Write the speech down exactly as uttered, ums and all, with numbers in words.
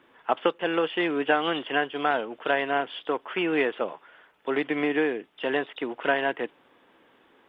앞서 펠로시 의장은 지난 주말 우크라이나 수도 키이우에서 볼로디미르 젤렌스키 우크라이나 대